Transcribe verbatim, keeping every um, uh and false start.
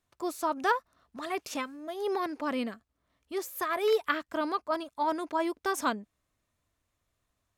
को शब्द मलाई ठ्याम्मै मन परेन। यो साह्रै आक्रामक अनि अनुपयुक्त छन्।